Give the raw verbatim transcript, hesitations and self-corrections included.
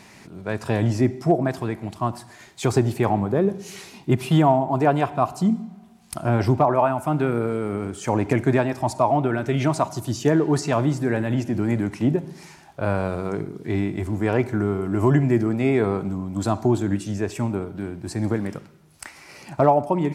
va être réalisé pour mettre des contraintes sur ces différents modèles. Et puis en, en dernière partie, euh, je vous parlerai enfin de, sur les quelques derniers transparents de l'intelligence artificielle au service de l'analyse des données d'Euclide. Euh, et, et vous verrez que le, le volume des données euh, nous, nous impose l'utilisation de, de, de ces nouvelles méthodes. Alors en premier